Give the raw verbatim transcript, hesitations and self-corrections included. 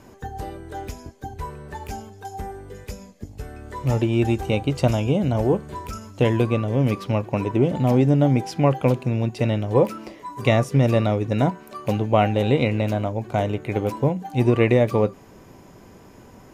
ನೋಡಿ ಈ ರೀತಿಯಾಗಿ ಚೆನ್ನಾಗಿ ನಾವು ತೆಳ್ಳಗೆ ನಾವು ಮಿಕ್ಸ್ ಮಾಡ್ಕೊಂಡಿದ್ದೀವಿ. ನಾವು ಇದನ್ನು ಮಿಕ್ಸ್ ಮಾಡ್ಕೊಳ್ಳೋಕ್ಕಿಂತ ಮುಂಚೆನೇ ನಾವು ಗ್ಯಾಸ್ ಮೇಲೆ ನಾವು ಇದನ್ನು ಒಂದು ಬಾಣಲೆಯಲ್ಲಿ ಎಣ್ಣೆನ ನಾವು ಕಾಯಲಿಕ್ಕೆ ಇಡಬೇಕು. ಇದು ರೆಡಿ ಆಗೋ